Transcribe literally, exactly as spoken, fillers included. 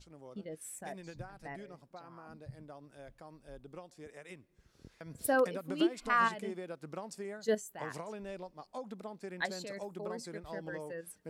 worden. En inderdaad, het duurt nog een paar job. maanden en dan uh, kan uh, de brandweer erin. Um, so en dat bewijst nog eens een keer weer dat de brandweer, overal in Nederland, maar ook de brandweer in Twente, ook de brandweer in Almelo,